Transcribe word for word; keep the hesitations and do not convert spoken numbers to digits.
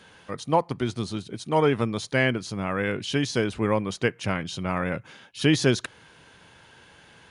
It's not the businesses. It's not even the standard scenario. She says we're on the step change scenario. She says